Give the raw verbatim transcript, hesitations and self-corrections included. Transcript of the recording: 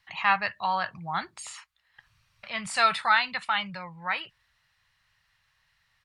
have it all at once. And so trying to find the right